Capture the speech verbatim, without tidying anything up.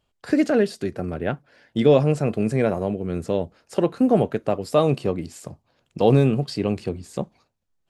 크게 잘릴 수도 있단 말이야. 이거 항상 동생이랑 나눠 먹으면서 서로 큰 거 먹겠다고 싸운 기억이 있어. 너는 혹시 이런 기억이 있어?